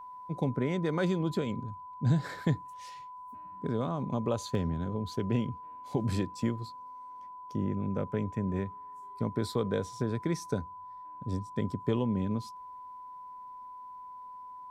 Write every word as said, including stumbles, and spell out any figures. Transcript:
não compreende é mais inútil ainda, né? Quer dizer, é uma, uma blasfêmia, né? Vamos ser bem objetivos, que não dá para entender que uma pessoa dessa seja cristã. A gente tem que, pelo menos,